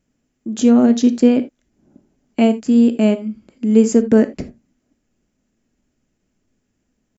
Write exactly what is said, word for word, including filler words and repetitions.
Georgette Attie and Lizabeth